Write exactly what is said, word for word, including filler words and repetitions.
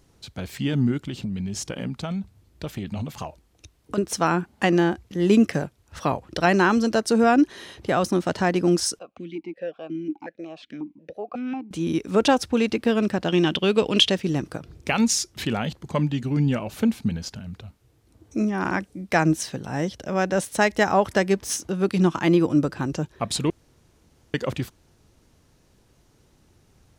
Bei vier möglichen Ministerämtern, da fehlt noch eine Frau. Und zwar eine linke Frau. Drei Namen sind da zu hören. Die Außen- und Verteidigungspolitikerin Agnieszka Brugger, die Wirtschaftspolitikerin Katharina Dröge und Steffi Lemke. Ganz vielleicht bekommen die Grünen ja auch fünf Ministerämter. Ja, ganz vielleicht. Aber das zeigt ja auch, da gibt es wirklich noch einige Unbekannte. Absolut. Auf die